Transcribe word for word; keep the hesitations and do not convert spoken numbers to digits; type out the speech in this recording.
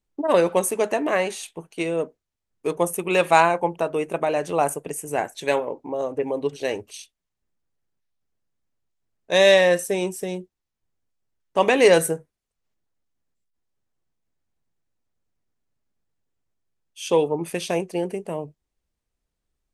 Não, eu consigo até mais, porque eu eu consigo levar o computador e trabalhar de lá se eu precisar, se tiver uma, uma demanda urgente. É, sim, sim. Então, beleza. Show, vamos fechar em trinta então.